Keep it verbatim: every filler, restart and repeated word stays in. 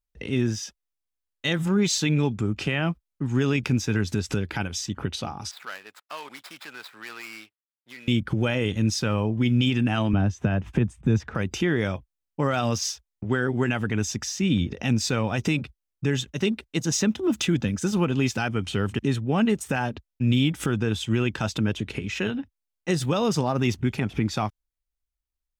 is every single boot camp really considers this the kind of secret sauce. Right. It's, oh, we teach in this really unique way. And so we need an L M S that fits this criteria, or else we're, we're never going to succeed. And so I think there's, I think it's a symptom of two things. This is what at least I've observed is one, it's that need for this really custom education, as well as a lot of these boot camps being soft.